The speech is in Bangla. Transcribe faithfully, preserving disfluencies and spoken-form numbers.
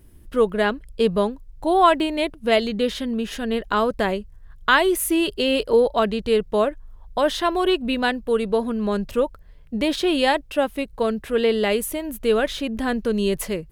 প্রোগ্রাম এবং কোঅর্ডিনেট ভ্যালিডেশন মিশনের আওতায় আইসিএও অডিটের পর অসামরিক বিমান পরিবহন মন্ত্রক দেশে এয়ার ট্রাফিক কন্ট্রোলের লাইসেন্স দেওয়ার সিদ্ধান্ত নিয়েছে।